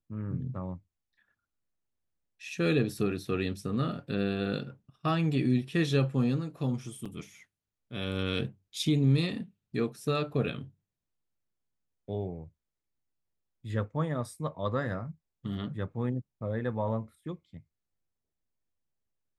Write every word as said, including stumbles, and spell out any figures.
Hmm, tamam. Şöyle bir soru sorayım sana. Ee, hangi ülke Japonya'nın komşusudur? Ee, Çin mi yoksa Kore mi? Oo. Japonya aslında ada ya. Hı hı. Japonya'nın parayla bağlantısı yok ki.